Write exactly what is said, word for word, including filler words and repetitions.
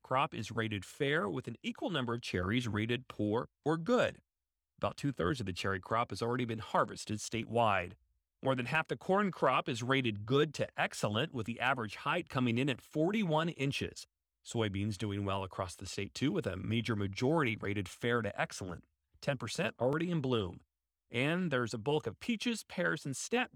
crop is rated fair with an equal number of cherries rated poor or good. About two-thirds of the cherry crop has already been harvested statewide. More than half the corn crop is rated good to excellent, with the average height coming in at forty-one inches. Soybeans doing well across the state too, with a major majority rated fair to excellent, ten percent already in bloom. And there's a bulk of peaches, pears, and snap